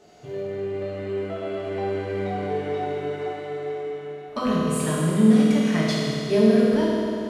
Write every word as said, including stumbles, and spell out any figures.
Orang Islam menunaikan haji yang merupakan